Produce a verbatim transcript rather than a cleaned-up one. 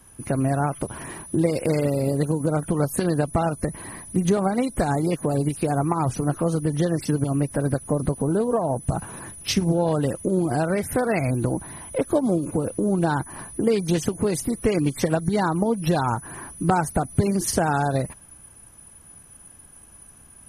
Camerato le, eh, le congratulazioni da parte di Giovane Italia, e quale dichiara: ma su una cosa del genere ci dobbiamo mettere d'accordo con l'Europa, ci vuole un referendum, e comunque una legge su questi temi ce l'abbiamo già, basta pensare